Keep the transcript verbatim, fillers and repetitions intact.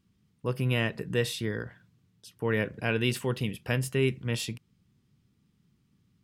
Looking at this year, out of these four teams, Penn State, Michigan,